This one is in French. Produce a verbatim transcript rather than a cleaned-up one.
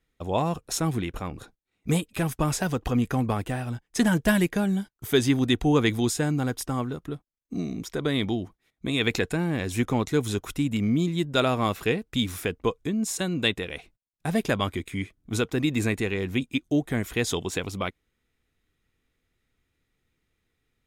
avoir sans vous les prendre. Mais quand vous pensez à votre premier compte bancaire, tu sais, dans le temps à l'école, là, vous faisiez vos dépôts avec vos scènes dans la petite enveloppe. Là. Hum, c'était bien beau. Mais avec le temps, ce vieux compte-là vous a coûté des milliers de dollars en frais, puis vous ne faites pas une scène d'intérêt. Avec la Banque Q, vous obtenez des intérêts élevés et aucun frais sur vos services bancaires.